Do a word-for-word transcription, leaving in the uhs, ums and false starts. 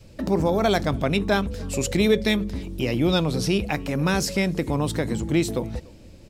Por favor, a la campanita, suscríbete y ayúdanos así a que más gente conozca a Jesucristo.